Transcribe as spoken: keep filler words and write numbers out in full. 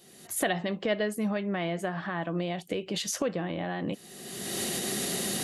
Szeretném kérdezni, hogy mely ez a három érték, és ez hogyan jelenik?